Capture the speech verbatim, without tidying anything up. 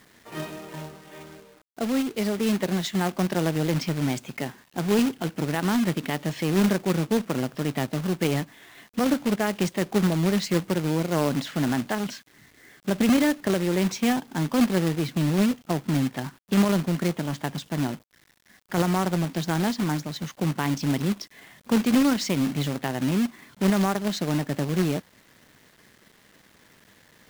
Avui és el Dia Internacional contra la Violència Domèstica. Avui, el programa, dedicat a fer un recorregut per l'actualitat europea, vol recordar aquesta commemoració per dues raons fonamentals. La primera, que la violència, en contra de disminuir, augmenta, i molt en concret a l'estat espanyol. Que la mort de moltes dones a mans dels seus companys i marits continua sent, dissortadament, una mort de segona categoria.